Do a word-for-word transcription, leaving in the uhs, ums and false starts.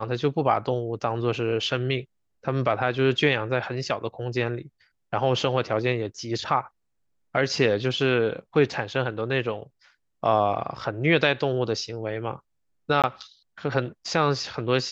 他就不把动物当做是生命，他们把它就是圈养在很小的空间里，然后生活条件也极差，而且就是会产生很多那种呃很虐待动物的行为嘛。那可很像很多